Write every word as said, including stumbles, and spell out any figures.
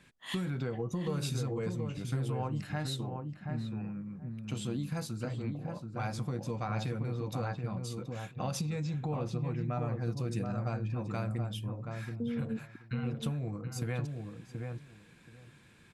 对对对，我做的其实我也是这么觉得，所以说一开始我一开始嗯，就是一开始在英国，我还是会做饭，而且那个时候做的还挺好吃。然后新鲜劲过了之后，就慢慢开始做简单的饭，就像我刚才跟你说的，就是中午随便中午随便。